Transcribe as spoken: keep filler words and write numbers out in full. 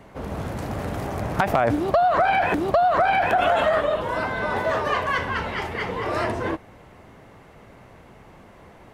High five.